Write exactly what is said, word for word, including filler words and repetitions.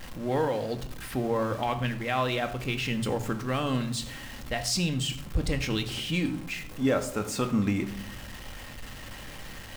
world for augmented reality applications or for drones, that seems potentially huge. Yes, that's certainly